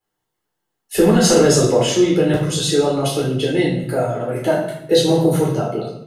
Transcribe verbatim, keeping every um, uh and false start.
Fem una cervesa al porxo i prenem possessió del nostre allotjament, que, la veritat, és molt confortable.